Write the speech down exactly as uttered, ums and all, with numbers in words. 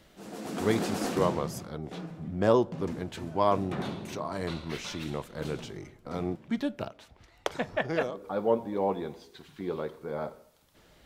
greatest drummers and melt them into one giant machine of energy. And we did that. Yeah. I want the audience to feel like they're